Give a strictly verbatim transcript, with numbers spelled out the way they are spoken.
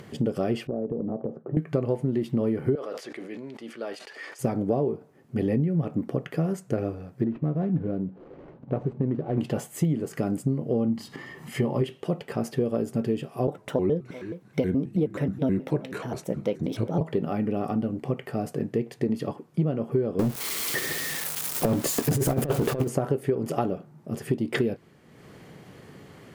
eine Reichweite und habe das Glück, dann hoffentlich neue Hörer zu gewinnen, die vielleicht sagen, wow, Millennium hat einen Podcast, da will ich mal reinhören. Das ist nämlich eigentlich das Ziel des Ganzen und für euch Podcast-Hörer ist natürlich auch toll, denn ihr könnt neuen Podcasts entdecken. Ich habe auch den einen oder anderen Podcast entdeckt, den ich auch immer noch höre und es ist einfach eine tolle Sache für uns alle, also für die Kreativen.